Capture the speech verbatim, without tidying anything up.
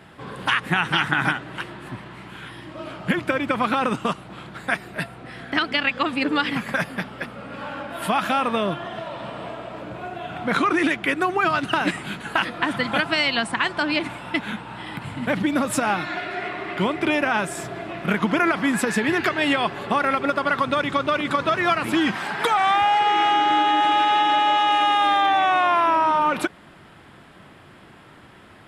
El Torito Fajardo. Tengo que reconfirmar. Fajardo. Mejor dile que no mueva nada. Hasta el profe de los Santos viene. Espinosa. Contreras. Recupera la pinza y se viene el camello. Ahora la pelota para Condori, Condori, Condori. Ahora sí. ¡Gol!